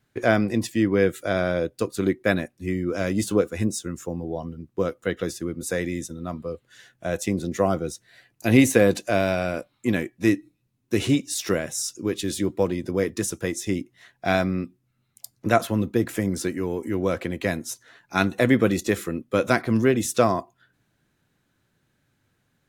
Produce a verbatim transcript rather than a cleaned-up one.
Um, interview with uh, Doctor Luke Bennett, who uh, used to work for Hintsa in Formula One and worked very closely with Mercedes and a number of uh, teams and drivers. And he said, uh, you know, the the heat stress, which is your body, the way it dissipates heat, um, that's one of the big things that you're you're working against. And everybody's different, but that can really start